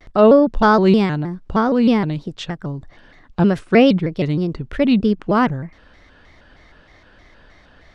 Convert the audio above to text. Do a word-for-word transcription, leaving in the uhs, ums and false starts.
"Oh, Pollyanna, Pollyanna," he chuckled. "I'm afraid you're getting into pretty deep water."